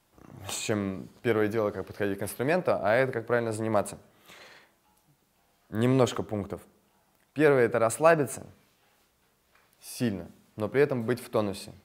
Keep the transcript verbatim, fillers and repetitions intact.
с чем первое дело, как подходить к инструменту, а это как правильно заниматься. Немножко пунктов. Первое — это расслабиться сильно, но при этом быть в тонусе.